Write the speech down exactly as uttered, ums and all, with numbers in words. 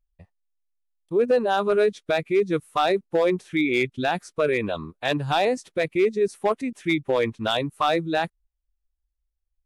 with an average package of five point three eight lakhs per annum, and highest package is forty-three point nine five lakhs.